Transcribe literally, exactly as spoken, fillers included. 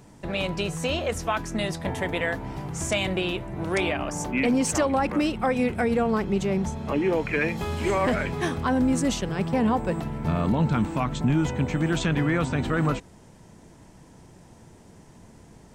With me in D C is Fox News contributor Sandy Rios. You and you still like me, or you or you don't like me, James? Are you okay? You all right? I'm a musician. I can't help it. Uh, longtime Fox News contributor Sandy Rios, thanks very much.